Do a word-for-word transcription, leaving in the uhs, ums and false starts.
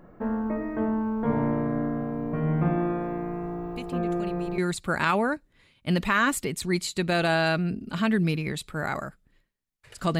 fifteen to twenty meteors per hour. In the past, it's reached about um, one hundred meteors per hour. It's called